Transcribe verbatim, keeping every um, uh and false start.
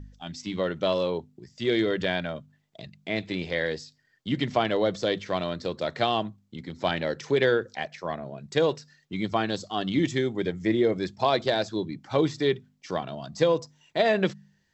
I'm Steve Artabello with Theo Giordano and Anthony Harris. You can find our website, Toronto on Tilt dot com. You can find our Twitter at Toronto on Tilt. You can find us on YouTube where the video of this podcast will be posted, Toronto on Tilt. And